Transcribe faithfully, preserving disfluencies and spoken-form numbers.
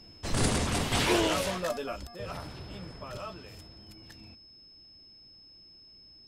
La delantera, imparable.